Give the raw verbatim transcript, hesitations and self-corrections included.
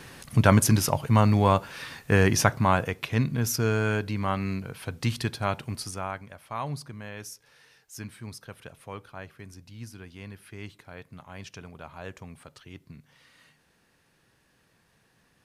Und damit sind es auch immer nur, äh, ich sag mal, Erkenntnisse, die man verdichtet hat, um zu sagen, erfahrungsgemäß sind Führungskräfte erfolgreich, wenn sie diese oder jene Fähigkeiten, Einstellungen oder Haltungen vertreten.